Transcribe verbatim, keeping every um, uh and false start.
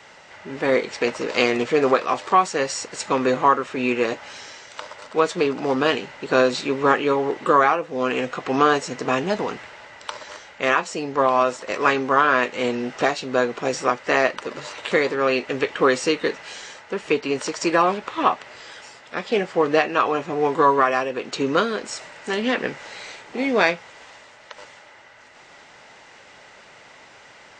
Very expensive. And if you're in the weight loss process, it's going to be harder for you to, well, it's going to be more money, because you, you'll grow out of one in a couple months and have to buy another one. And I've seen bras at Lane Bryant and Fashion Bug and places like that that carry the really, in Victoria's Secret, they're fifty and sixty dollars a pop. I can't afford that, not if I'm going to grow right out of it in two months. That ain't happening. Anyway,